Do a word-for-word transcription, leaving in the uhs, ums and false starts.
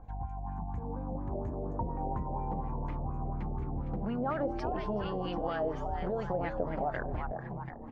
We noticed he was really going after water.